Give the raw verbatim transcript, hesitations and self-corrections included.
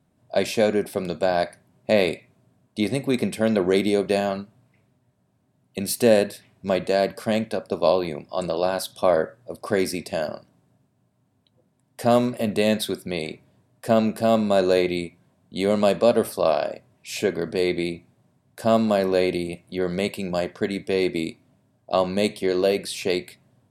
I shouted from the back, "Hey, do you think we can turn the radio down?" Instead, my dad cranked up the volume on the last part of Crazy Town. "Come and dance with me. Come, come, my lady. You're my butterfly, sugar baby. Come, my lady, you're making my pretty baby. I'll make your legs shake.